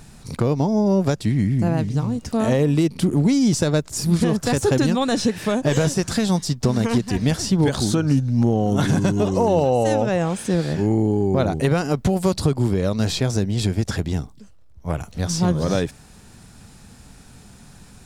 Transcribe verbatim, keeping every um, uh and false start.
Comment vas-tu ? Ça va bien et toi ? Elle est tout... Oui, ça va toujours très très bien. Personne te demande à chaque fois. Eh ben, c'est très gentil de t'en inquiéter. Merci beaucoup. Personne lui demande. Oh. C'est vrai, hein, c'est vrai. Oh. Voilà. Eh ben, pour votre gouverne, chers amis, je vais très bien. Voilà. Merci. Voilà.